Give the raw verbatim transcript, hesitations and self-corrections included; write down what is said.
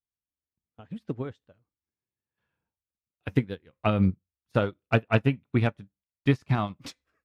Uh, who's the worst though? I think that um. So I I think we have to discount